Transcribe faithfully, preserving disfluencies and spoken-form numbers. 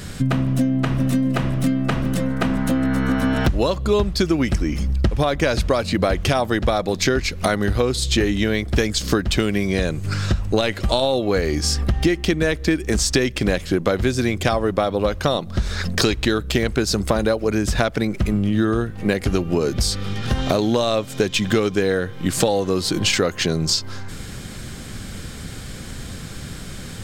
Welcome to The Weekly, a podcast brought to you by Calvary Bible Church. I'm your host, Jay Ewing. Thanks for tuning in. Like always, get connected and stay connected by visiting calvary bible dot com. Click your campus and find out what is happening in your neck of the woods. I love that you go there, you follow those instructions.